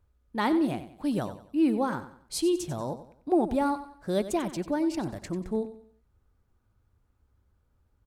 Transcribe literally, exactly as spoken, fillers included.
难免会有欲望、需求、目标和价值观上的冲突。